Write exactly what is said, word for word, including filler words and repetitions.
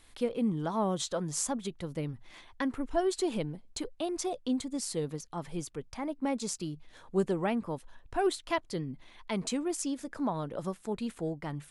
enlarged on the subject of them and proposed to him to enter into the service of His Britannic Majesty with the rank of Post Captain and to receive the command of a forty-four gun